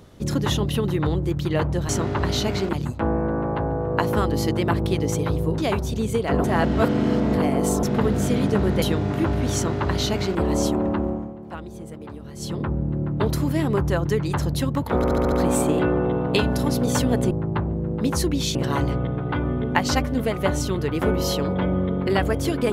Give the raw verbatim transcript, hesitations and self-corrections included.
Titre de champion du monde des pilotes de racing à chaque Genali. Afin de se démarquer de ses rivaux, il a utilisé la Lanta Press pour une série de modèles plus puissants à chaque génération. Parmi ces améliorations, on trouvait un moteur deux litres turbo-compressé et une transmission intégrée Mitsubishi Graal. À chaque nouvelle version de l'évolution, la voiture gagne